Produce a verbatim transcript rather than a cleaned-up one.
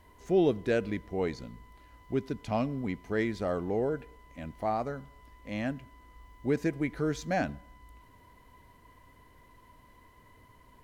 full of deadly poison. With the tongue we praise our Lord and Father, and with it we curse men.